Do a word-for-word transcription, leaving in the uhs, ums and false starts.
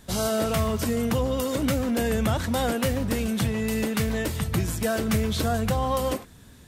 هراتین قولونه مخمل دینجیلینه biz gelmiş aga